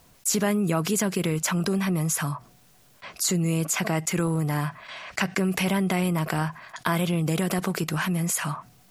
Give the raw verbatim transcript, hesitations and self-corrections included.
집안 여기저기를 정돈하면서 준우의 차가 들어오나 가끔 베란다에 나가 아래를 내려다보기도 하면서